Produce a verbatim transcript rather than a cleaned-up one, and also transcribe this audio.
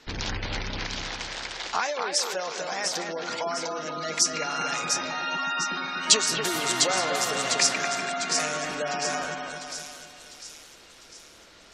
I always felt that I had to work harder than the next guy, just to do as well as the next guy. And, uh,